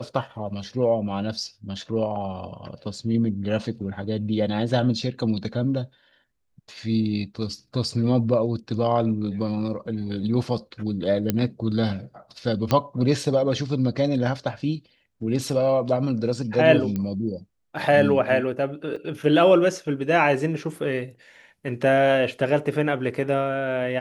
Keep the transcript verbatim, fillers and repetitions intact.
افتح مشروع مع نفسي، مشروع تصميم الجرافيك والحاجات دي. انا عايز اعمل شركة متكاملة في تص- تصميمات بقى والطباعة، البنر- اليوفط والاعلانات كلها. فبفكر لسه بقى بشوف المكان اللي هفتح فيه، ولسه بقى بعمل دراسة جدوى حلو للموضوع. حلو مم. حلو. طب في الاول، بس في البدايه عايزين نشوف إيه انت اشتغلت فين قبل كده